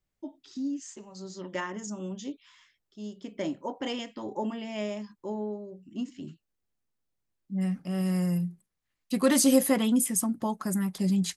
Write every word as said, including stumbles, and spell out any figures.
pouquíssimos os lugares onde que, que tem ou preto, ou mulher, ou enfim. É, é, figuras de referência são poucas, né, que a gente